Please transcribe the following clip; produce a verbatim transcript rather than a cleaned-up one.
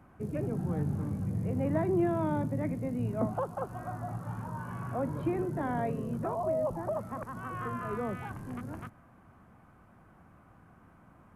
¿En qué año fue eso? En el año, espera que te digo, ochenta y dos, ¿puede ser? ochenta y dos.